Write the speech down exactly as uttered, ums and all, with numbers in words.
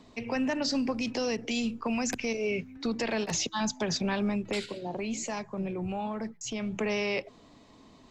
Cuéntanos un poquito de ti, ¿cómo es que tú te relacionas personalmente con la risa, con el humor? ¿Siempre